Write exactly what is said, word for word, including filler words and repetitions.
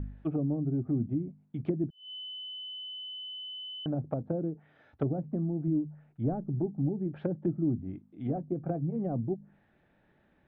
dużo mądrych ludzi i kiedy na spacery, to właśnie mówił, jak Bóg mówi przez tych ludzi, jakie pragnienia Bóg